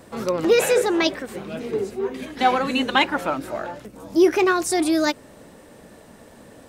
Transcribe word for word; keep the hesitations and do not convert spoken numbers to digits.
I'm going this is a microphone. Now, what do we need the microphone for? You can also do like